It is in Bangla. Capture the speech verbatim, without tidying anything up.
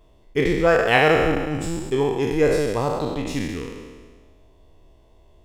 এটি প্রায় এগারো ফুট উঁচু এবং এতে আছে বাহাত্তরটি ছিদ্র।